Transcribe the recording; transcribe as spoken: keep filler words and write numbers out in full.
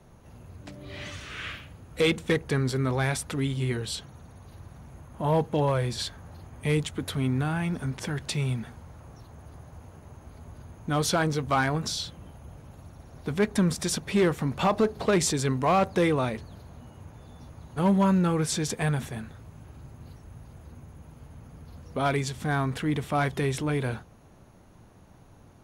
Eight victims in the last three years. All boys, aged between nine and thirteen. No signs of violence. The victims disappear from public places in broad daylight. No one notices anything. Bodies are found three to five days later.